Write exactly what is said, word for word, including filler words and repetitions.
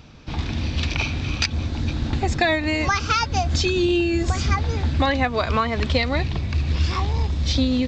Hi, Scarlett. My hat is. Cheese. My hat is. Molly have what? Molly have the camera? Cheese.